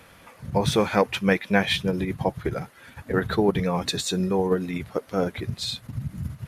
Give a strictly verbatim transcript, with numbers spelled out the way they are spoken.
Also helped make nationally popular a recording artist in Laura Lee Perkins.